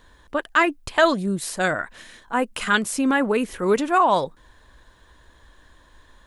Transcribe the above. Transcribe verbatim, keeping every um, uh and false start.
But I tell you, sir, I can't see my way through it at all.